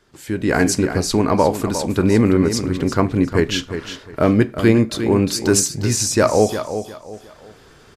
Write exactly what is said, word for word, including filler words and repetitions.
für die einzelne Person, aber auch für das Unternehmen, wenn man jetzt in Richtung Company Page äh, mitbringt und das dieses Jahr auch